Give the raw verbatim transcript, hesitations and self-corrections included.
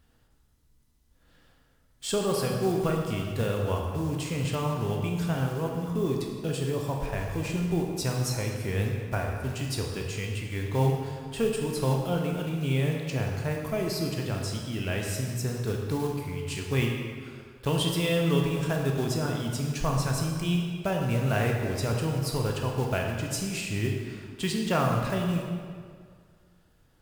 受到散户欢迎的网络券商罗宾汉 Robinhood 二十六号盘后宣布将裁员百分之九的全职员工，撤除从二零二零年展开快速成长期以来新增的多余职位。同时间，罗宾汉的股价已经创下新低，半年来股价重挫了超过百分之七十。执行长泰利